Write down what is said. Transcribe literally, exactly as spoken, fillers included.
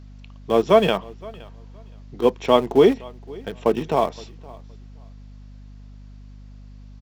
lasagna, Gobchang Gui, and Fajitas.